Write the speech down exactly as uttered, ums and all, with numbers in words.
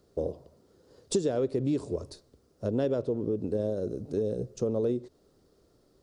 چ جاوێکە بیخوات هەر نایباتەوە چۆنەڵی